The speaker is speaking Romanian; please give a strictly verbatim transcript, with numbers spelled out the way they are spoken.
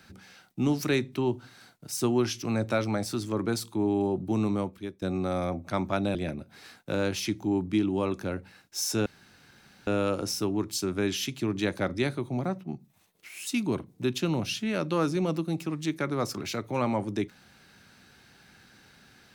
Nu vrei tu să urci un etaj mai sus, vorbesc cu bunul meu prieten campanelian și cu Bill Walker, să, să urci să vezi și chirurgia cardiacă, cum arată, sigur, de ce nu? Și a doua zi mă duc în chirurgie cardiovasculară și acum am avut de